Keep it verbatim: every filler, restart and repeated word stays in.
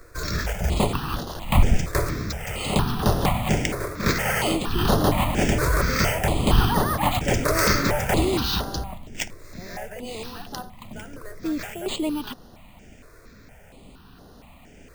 Die Fischlinge